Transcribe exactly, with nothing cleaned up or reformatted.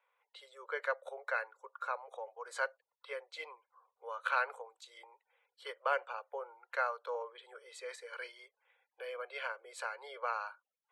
ที่อยู่ใกล้กับโครงการขุดค้ำของบริษัทเทียนจินหัวค้านของจีนเขตบ้านผาปนกล่าวต่อวิทยุเอเชียเสรีในวันที่ห้าเมษายนนี้ว่า